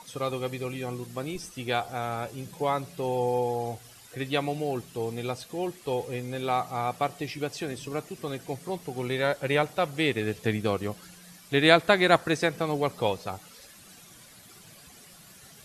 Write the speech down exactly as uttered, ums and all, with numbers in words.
assessorato capitolino all'urbanistica eh, in quanto crediamo molto nell'ascolto e nella partecipazione e soprattutto nel confronto con le re realtà vere del territorio, le realtà che rappresentano qualcosa.